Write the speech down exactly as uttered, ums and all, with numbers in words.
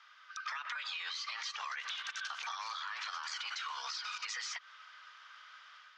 Proper use and storage of all high-velocity tools is essential.